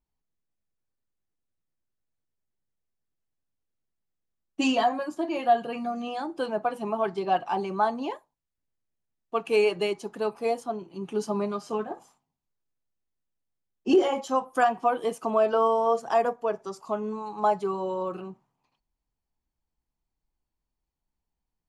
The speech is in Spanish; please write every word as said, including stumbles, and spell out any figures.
Sí, a mí me gustaría ir al Reino Unido, entonces me parece mejor llegar a Alemania, porque de hecho creo que son incluso menos horas. Y de hecho Frankfurt es como de los aeropuertos con mayor,